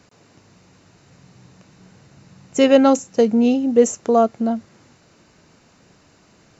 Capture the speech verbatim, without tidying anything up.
девяносто дней бесплатно